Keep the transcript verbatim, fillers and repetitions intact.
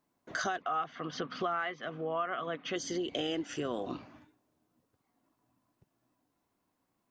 cut off from supplies of water, electricity, and fuel.